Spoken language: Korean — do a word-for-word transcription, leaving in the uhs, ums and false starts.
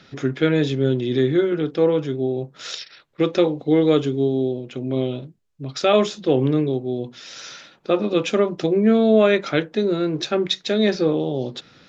불편해지면 일의 효율도 떨어지고, 그렇다고 그걸 가지고 정말 막 싸울 수도 없는 거고, 나도 너처럼 동료와의 갈등은 참 직장에서